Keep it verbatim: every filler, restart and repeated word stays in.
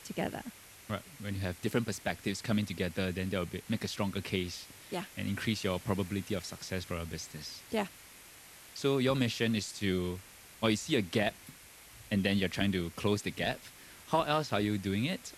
together. Right. When you have different perspectives coming together, then that will be, make a stronger case. Yeah. And increase your probability of success for a business. Yeah. So your mission is to, or you see a gap, and then you're trying to close the gap. How else are you doing it?